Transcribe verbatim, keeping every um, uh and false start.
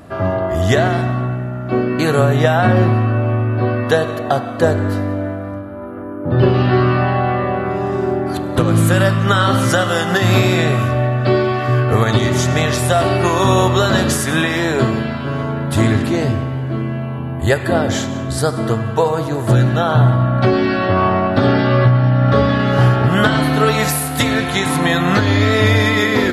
Я и рояль тет-а-тет. Хто серед нас завинив в ніч між загублених слів? Тільки яка ж за тобою вина? Настроїв стільки змінив,